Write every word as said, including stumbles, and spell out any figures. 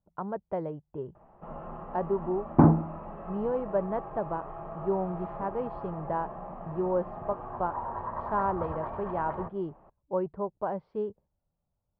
ꯑꯃꯠꯇ ꯂꯩꯇꯦ꯫ ꯑꯗꯨꯕꯨ ꯃꯤꯑꯣꯏꯕ ꯅꯠꯇꯕ ꯌꯣꯡꯒꯤ ꯁꯥꯒꯩꯁꯤꯡꯗ ꯌꯣꯁ ꯄꯛꯄ ꯁꯥ ꯂꯩꯔꯛꯄ ꯌꯥꯕꯒꯤ ꯑꯣꯏꯊꯣꯛꯄ ꯑꯁꯤ